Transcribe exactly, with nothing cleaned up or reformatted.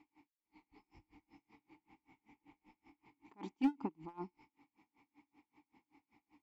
Картинка два.